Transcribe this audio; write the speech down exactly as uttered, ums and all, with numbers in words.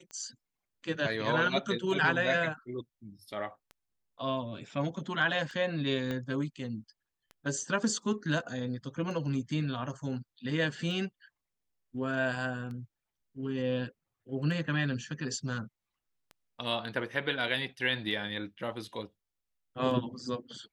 كده. ايوه، يعني هو انا ممكن تقول الالبوم ده كان عليا حلو الصراحه. اه فممكن تقول عليا فان لذا ويكند. بس ترافيس سكوت لا، يعني تقريبا اغنيتين اللي اعرفهم اللي هي فين و... و... واغنيه كمان انا مش فاكر اسمها. اه، انت بتحب الاغاني الترند يعني الترافيس سكوت. اه بالظبط.